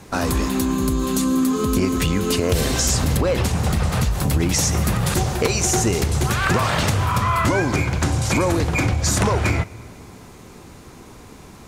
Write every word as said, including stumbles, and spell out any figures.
If you can, sweat it, race it, ace it, rock it, roll it, throw it, smoke it.